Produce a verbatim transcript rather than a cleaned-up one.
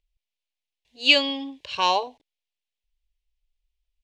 樱桃